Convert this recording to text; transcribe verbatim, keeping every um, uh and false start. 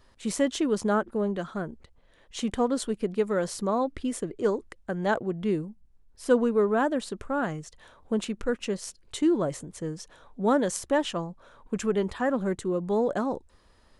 She said she was not going to hunt. She told us we could give her a small piece of ilk, and that would do. So we were rather surprised when she purchased two licenses, one a special, which would entitle her to a bull elk.